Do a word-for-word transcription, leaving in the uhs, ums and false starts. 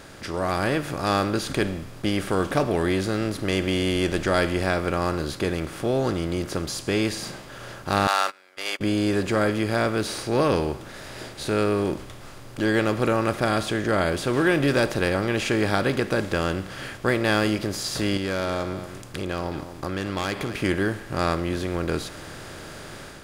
drive. Um, this could be for a couple reasons. Maybe the drive you have it on is getting full and you need some space. Um, maybe the drive you have is slow, so you're going to put it on a faster drive. So we're going to do that today. I'm going to show you how to get that done. Right now you can see, um, you know, I'm in my computer um, using Windows